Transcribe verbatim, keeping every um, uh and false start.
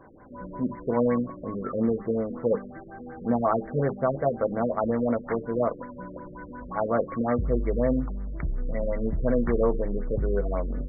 keep scoring and just end this game quick. Now, I could have shot that, but no, I didn't want to force it up. I let Knight take it in, and he couldn't get open because of the, um,